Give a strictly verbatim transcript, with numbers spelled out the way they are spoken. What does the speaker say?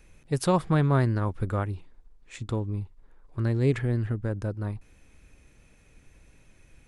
"It's off my mind now, Pegati," she told me, when I laid her in her bed that night.